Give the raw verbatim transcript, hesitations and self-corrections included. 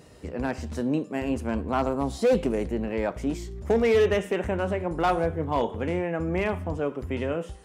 En als je het er niet mee eens bent, laat het dan zeker weten in de reacties. Vonden jullie deze video? Geef dan zeker een blauw duimpje omhoog. Willen jullie nou meer van zulke video's?